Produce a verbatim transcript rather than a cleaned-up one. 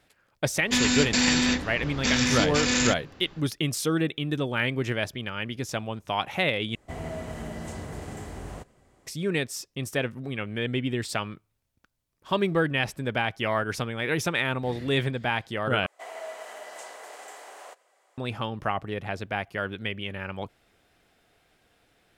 essentially good intentions, right? I mean, like, I'm sure right, right. it was inserted into the language of S B nine because someone thought, hey, you know, units instead of, you know, maybe there's some hummingbird nest in the backyard or something like that. Some animals live in the backyard. Right. Or home property that has a backyard that maybe an animal